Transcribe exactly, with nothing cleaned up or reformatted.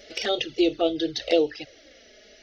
Account of the abundant elk.